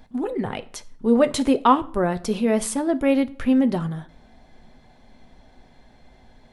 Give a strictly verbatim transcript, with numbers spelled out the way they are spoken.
One night, we went to the opera to hear a celebrated prima donna.